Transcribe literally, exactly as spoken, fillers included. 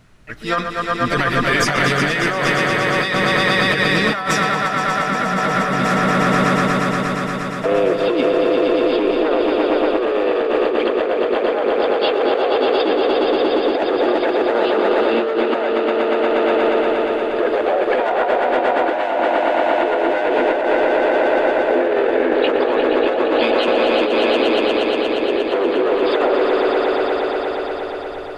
Región de Desarrollo Negro.